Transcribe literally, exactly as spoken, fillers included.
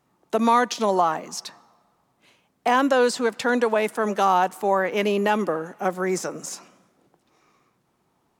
the marginalized, and those who have turned away from God for any number of reasons.